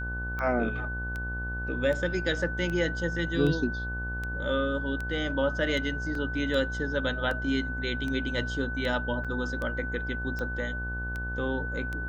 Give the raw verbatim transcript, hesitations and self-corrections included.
हाँ, तो तो वैसा भी कर सकते हैं कि अच्छे से जो वही चीज़। अ, होते हैं, बहुत सारी एजेंसीज़ होती है जो अच्छे से बनवाती है, जिनकी रेटिंग वेटिंग अच्छी होती है, आप बहुत लोगों से कॉन्टैक्ट करके पूछ सकते हैं। तो एक